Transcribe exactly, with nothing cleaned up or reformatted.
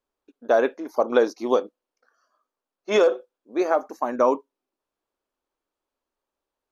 directly formula is given. Here we have to find out